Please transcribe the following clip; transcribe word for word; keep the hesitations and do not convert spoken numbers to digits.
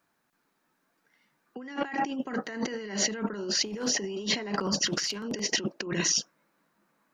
Una parte importante del acero producido se dirige a la construcción de estructuras.